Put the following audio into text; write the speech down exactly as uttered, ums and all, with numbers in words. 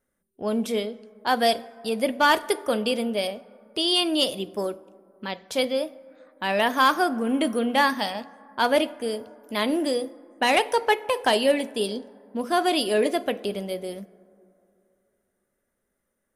ஒன்று அவர் எதிர்பார்த்து கொண்டிருந்த டிஎன்ஏ ரிப்போர்ட், மற்றது அழகாக குண்டு குண்டாக அவருக்கு நன்கு பழக்கப்பட்ட கையெழுத்தில் முகவரி எழுதப்பட்டிருந்தது.